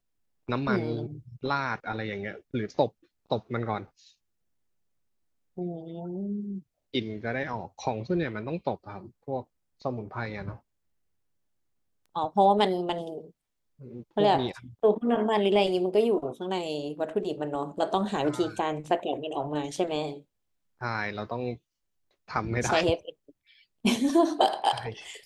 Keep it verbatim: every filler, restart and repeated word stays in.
น้ำอืมันมราดอะไรอย่างเงี้ยหรือตบตบมันก่อนอืมกลิ่นจะได้ออกของส่วนใหญ่มันต้องตบอะครับพวกสมุนไพรอะเนาะอ๋อเพราะว่ามันมันอืมพเขาเรียกวกมีอันตัวพวกน้ำมันหรืออะไรอย่างงี้มันก็อยู่ข้างในวัตถุดิบมันเนาะเราต้องหาวิธีกาใช่รสกัดมันออกมาใช่ไหมใช่เราต้องทำไม่ได้ ใช้ให้เป็น ใช่